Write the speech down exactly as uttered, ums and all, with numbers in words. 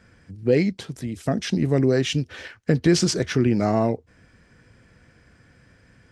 weight the function evaluation. And this is actually now